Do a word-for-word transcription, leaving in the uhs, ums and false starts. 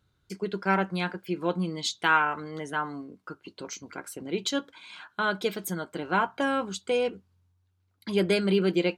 които карат някакви водни неща, не знам какви точно, как се наричат, а, кефят се на тревата, въобще ядем риба директно